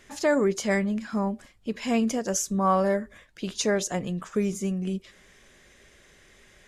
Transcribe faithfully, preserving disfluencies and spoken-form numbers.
After returning home, he painted smaller pictures and increasingly